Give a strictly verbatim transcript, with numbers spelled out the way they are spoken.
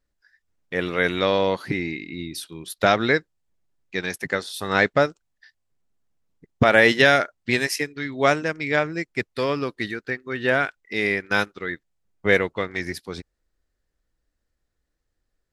el reloj y, y sus tablets, que en este caso son iPad, para ella viene siendo igual de amigable que todo lo que yo tengo ya en Android, pero con mis dispositivos.